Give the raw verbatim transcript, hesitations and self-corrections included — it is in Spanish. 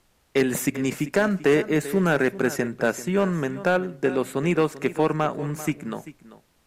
El significante es una representación mental de los sonidos que forma un signo.